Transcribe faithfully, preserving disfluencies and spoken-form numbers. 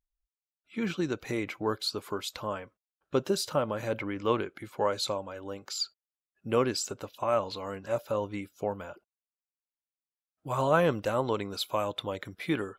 Usually the page works the first time, but this time I had to reload it before I saw my links. Notice that the files are in F L V format. While I am downloading this file to my computer,